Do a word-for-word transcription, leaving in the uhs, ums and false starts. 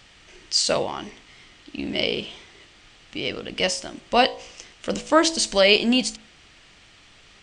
so on. You may be able to guess them. But for the first display, it needs